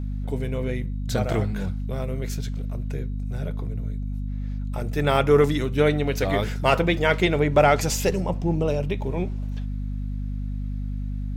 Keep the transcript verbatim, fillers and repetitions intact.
rakovinový centrum. No já nevím, jak se řekne, anti, ne rakovinový, antinádorový oddělení, tak. Má to být nějaký nový barák za sedm a půl miliardy korun.